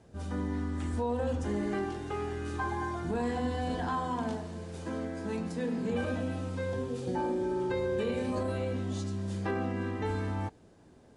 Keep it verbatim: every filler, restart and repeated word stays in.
For a day when I cling to him, bewitched.